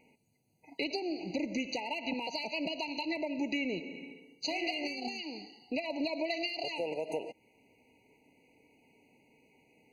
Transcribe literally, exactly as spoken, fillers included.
Itu berbicara di masa akan datang. Tanya Bang Budi ini. Saya nggak ngarang, nggak nggak boleh ngarang. Betul betul.